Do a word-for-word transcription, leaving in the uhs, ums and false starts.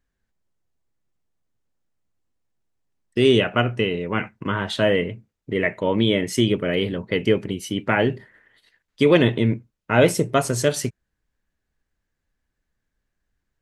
Sí, aparte, bueno, más allá de, de la comida en sí, que por ahí es el objetivo principal, que bueno, em, a veces pasa a ser